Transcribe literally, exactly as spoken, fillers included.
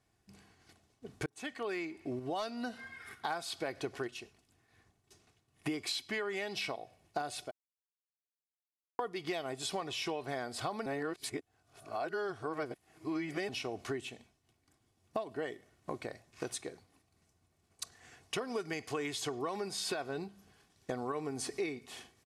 particularly one aspect of preaching, the experiential aspect. Before I begin, I just want a show of hands. How many here heard experiential preaching? Oh, great. Okay, that's good. Turn with me, please, to Romans seven and Romans eight.